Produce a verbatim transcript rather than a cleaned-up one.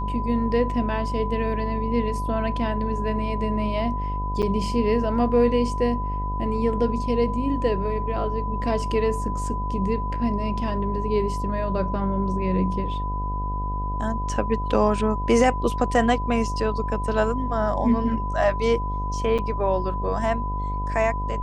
İki günde temel şeyleri öğrenebiliriz. Sonra kendimiz deneye deneye gelişiriz. Ama böyle işte hani yılda bir kere değil de böyle birazcık birkaç kere sık sık gidip hani kendimizi geliştirmeye odaklanmamız gerekir. Ha, tabii doğru. Biz hep buz patenine gitmeyi istiyorduk, hatırladın mı? Hı Onun hı. e, bir şey gibi olur bu. Hem kayak